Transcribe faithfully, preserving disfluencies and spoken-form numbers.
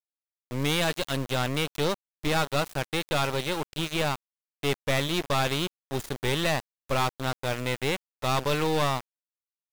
में अज अनजाने च भ्यागा साढ़े चार बजे उठी गया ते पहली बारी उस बेल्लै प्रार्थना करने दे काबल होआ।